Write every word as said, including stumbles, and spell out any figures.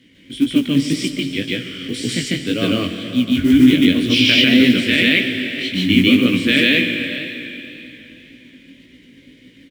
Så tar man bestikket og setter da i puljen, altså skjeier seg, kniver seg,